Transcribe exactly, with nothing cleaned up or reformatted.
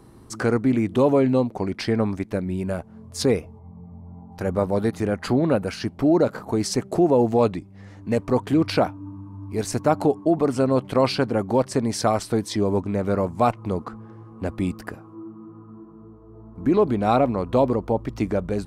skrbili dovoljnom količinom vitamina C. Treba voditi računa da šipurak koji se kuva u vodi ne proključa, jer se tako ubrzano troše dragoceni sastojci ovog neverovatnog napitka. Bilo bi naravno dobro popiti ga bez